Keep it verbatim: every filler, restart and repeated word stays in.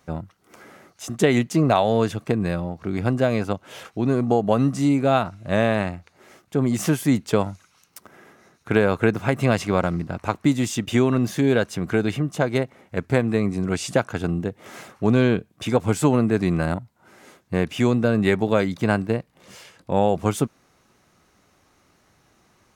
진짜 일찍 나오셨겠네요. 그리고 현장에서 오늘 뭐 먼지가 예, 좀 있을 수 있죠. 그래요. 그래도 파이팅 하시기 바랍니다. 박비주 씨, 비 오는 수요일 아침 그래도 힘차게 에프엠 대행진으로 시작하셨는데 오늘 비가 벌써 오는 데도 있나요? 예, 비 온다는 예보가 있긴 한데 어, 벌써